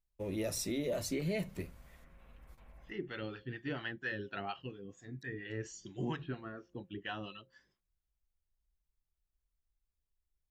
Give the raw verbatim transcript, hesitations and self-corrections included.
Y así, así es este. Sí, pero definitivamente el trabajo de docente es mucho más complicado, ¿no?